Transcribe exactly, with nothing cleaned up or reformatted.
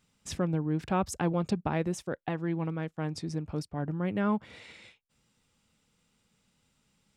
from the rooftops. I want to buy this for every one of my friends who's in postpartum right now.